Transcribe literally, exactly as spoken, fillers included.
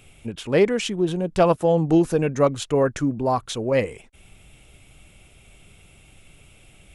Minutes later, she was in a telephone booth in a drugstore two blocks away.